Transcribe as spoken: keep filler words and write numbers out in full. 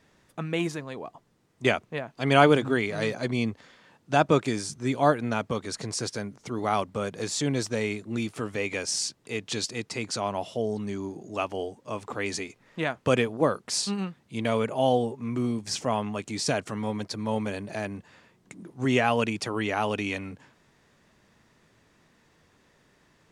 amazingly well. Yeah. Yeah. I mean, I would agree. I, I mean, that book is, the art in that book is consistent throughout, but as soon as they leave for Vegas, it just, it takes on a whole new level of crazy. Yeah. But it works. Mm-hmm. You know, it all moves from, like you said, from moment to moment and, and reality to reality, and